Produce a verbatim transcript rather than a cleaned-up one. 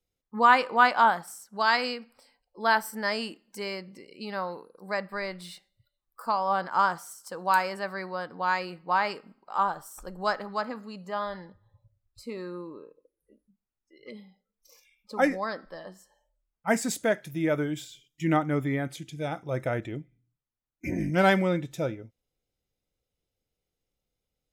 Why why us? Why last night did, you know, Redbridge call on us to why is everyone why why us? Like what what have we done to to I, warrant this? I suspect the others do not know the answer to that like I do. And I'm willing to tell you.